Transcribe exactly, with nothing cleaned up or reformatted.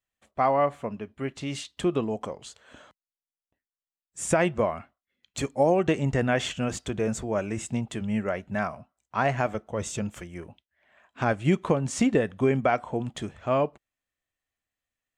power from the British to the locals. Sidebar: to all the international students who are listening to me right now, I have a question for you. Have you considered going back home to help